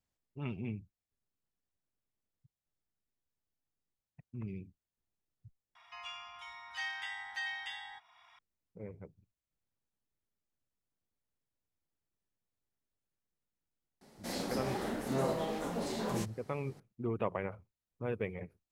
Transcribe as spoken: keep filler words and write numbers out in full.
อืมอืมอืมเออครับก็ต้องอืมก็ต้องดูต่อไปนะว่าจะเป็นไง